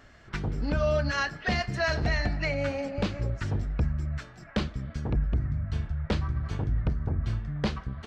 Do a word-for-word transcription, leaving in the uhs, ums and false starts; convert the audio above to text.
No, not better than this.